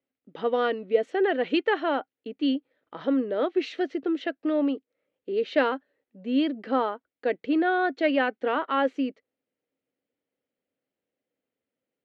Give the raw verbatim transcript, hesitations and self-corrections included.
भवान् व्यसनरहितः इति अहं न विश्वसितुं शक्नोमि। एषा दीर्घा कठिना च यात्रा आसीत्।